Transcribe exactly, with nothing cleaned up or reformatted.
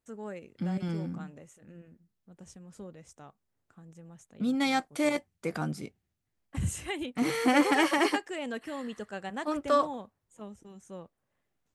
すごい大共感です。うん。私もそうでした。感じました、みんなやっ今そのこと。てって感じ。確かに、そこまで科学への興味とかがなく本て当も、そうそうそう。